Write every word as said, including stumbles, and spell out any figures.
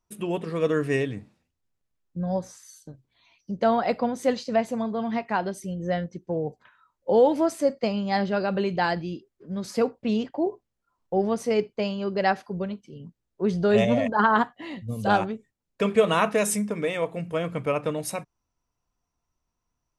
do outro jogador ver ele. Nossa. Então é como se eles estivessem mandando um recado assim, dizendo tipo, ou você tem a jogabilidade no seu pico, ou você tem o gráfico bonitinho. Os dois não É, dá, não dá. sabe? Campeonato é assim também, eu acompanho o campeonato, eu não sabia